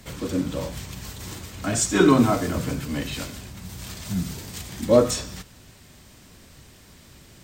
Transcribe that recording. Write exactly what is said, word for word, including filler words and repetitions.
put him down. I still don't have enough information. Hmm. But